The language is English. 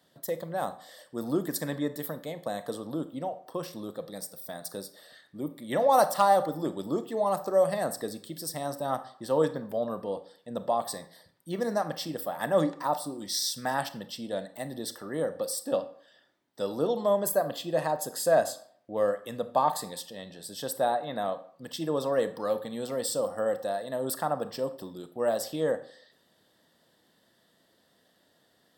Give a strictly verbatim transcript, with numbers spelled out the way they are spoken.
take him down. With Luke, it's going to be a different game plan because with Luke, you don't push Luke up against the fence because Luke, you don't want to tie up with Luke. With Luke, you want to throw hands because he keeps his hands down. He's always been vulnerable in the boxing. Even in that Machida fight, I know he absolutely smashed Machida and ended his career, but still, the little moments that Machida had success were in the boxing exchanges. It's just that, you know, Machida was already broken. He was already so hurt that, you know, it was kind of a joke to Luke. Whereas here,